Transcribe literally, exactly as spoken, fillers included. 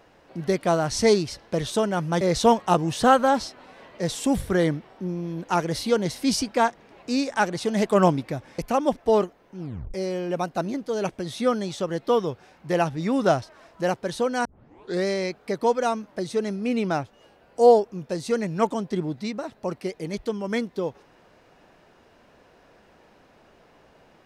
de cada seis personas mayores son abusadas, eh, sufren mm, agresiones físicas y agresiones económicas. Estamos por mm, el levantamiento de las pensiones y sobre todo de las viudas, de las personas eh, que cobran pensiones mínimas o pensiones no contributivas, porque en estos momentos